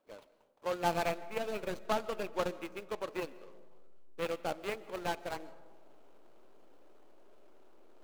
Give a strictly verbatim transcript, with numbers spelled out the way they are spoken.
con la garantía del respaldo del cuarenta y cinco por ciento, pero también con la tranquilidad